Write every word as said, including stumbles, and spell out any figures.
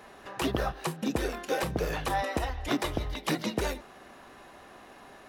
Get up, you get, get, get.